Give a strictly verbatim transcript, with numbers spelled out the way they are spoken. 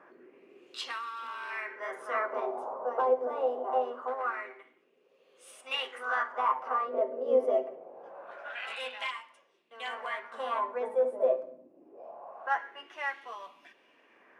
Charm the serpent by playing a horn. Snakes love that kind of music. And in fact, no one can resist it. But be careful.